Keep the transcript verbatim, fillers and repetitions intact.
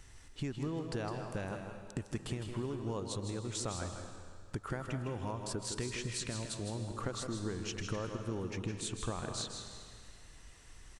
He had little doubt that, if the camp really was on the other side, the crafty Mohawks had stationed scouts along the Cressley Ridge to guard the village against surprise.